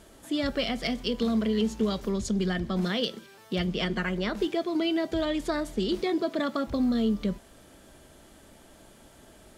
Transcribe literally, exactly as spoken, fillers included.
P S S I telah merilis dua puluh sembilan pemain, yang diantaranya tiga pemain naturalisasi dan beberapa pemain debutan.